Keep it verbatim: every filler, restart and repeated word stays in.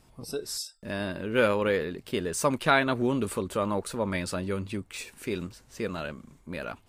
Precis. Eh, rödhårig kille. Some Kind of Wonderful tror jag också var med i en sån John Hughes-film senare mera.